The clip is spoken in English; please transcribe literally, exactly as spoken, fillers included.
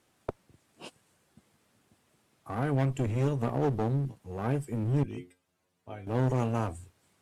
I want to hear the album Live in Munich by Laura Love.